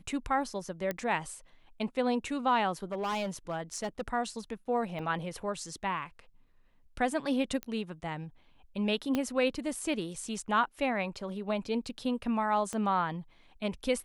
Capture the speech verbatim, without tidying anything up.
two parcels of their dress, and filling two vials with the lion's blood, set the parcels before him on his horse's back. Presently he took leave of them, and making his way to the city, ceased not faring till he went into King Kamar al-Zaman, and kissed